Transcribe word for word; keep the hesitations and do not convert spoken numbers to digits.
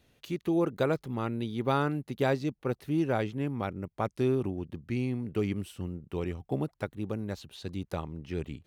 كہِ طور غلط ماننہٕ یوان تِکیٛازِ پرتھوی راجنہِ مرنہٕ پتہٕ روٗد بھیم دویم سُنٛد دورِ حکوٗمت تقریباً نصف صٔدی تام جٲری۔